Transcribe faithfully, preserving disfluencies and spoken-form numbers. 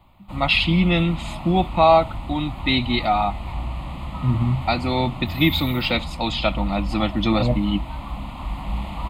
Maschinen, Fuhrpark und B G A. Mhm. Also Betriebs- und Geschäftsausstattung, also zum Beispiel sowas ja. wie